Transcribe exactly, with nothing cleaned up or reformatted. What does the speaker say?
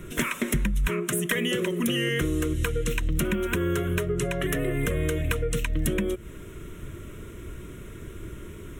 Sikani e kokunie.